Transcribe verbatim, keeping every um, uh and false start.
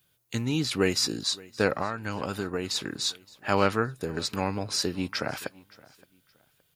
In these races, there are no other racers, however there is normal city traffic.